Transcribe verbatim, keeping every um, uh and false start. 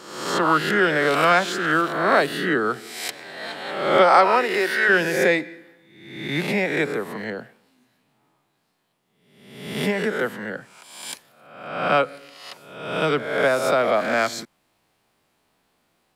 So we're here, and they go, no, actually, you're right here. But I want to get here, and they say, you can't get there from here. You can't get there from here. Uh, another bad side about maps.